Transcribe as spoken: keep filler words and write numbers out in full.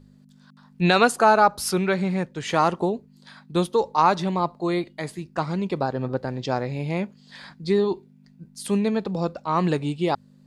नमस्कार, आप सुन रहे हैं तुषार को। दोस्तों, आज हम आपको एक ऐसी कहानी के बारे में बताने जा रहे हैं जो सुनने में तो बहुत आम लगेगी